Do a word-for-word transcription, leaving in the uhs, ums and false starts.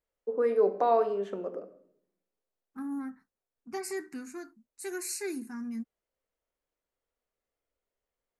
不会有报应什么的。嗯，但是比如说这个是一方面，